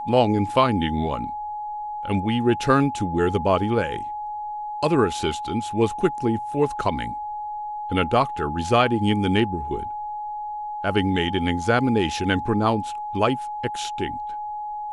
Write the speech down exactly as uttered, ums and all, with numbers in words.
long in finding one, and we returned to where the body lay. Other assistance was quickly forthcoming, and a doctor residing in the neighborhood, having made an examination and pronounced life extinct.